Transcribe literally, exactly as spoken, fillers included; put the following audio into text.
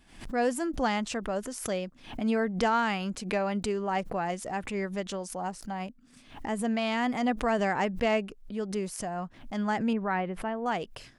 Rose and Blanche are both asleep, and you are dying to go and do likewise after your vigils last night. As a man and a brother, I beg you'll do so, and let me ride as I like."